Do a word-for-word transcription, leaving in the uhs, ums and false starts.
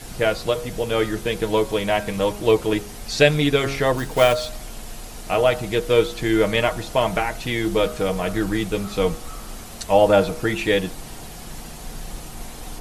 Test. Let people know you're thinking locally and acting lo- locally. Send me those show requests. I like to get those too. I may not respond back to you, but um, I do read them, so all that is appreciated.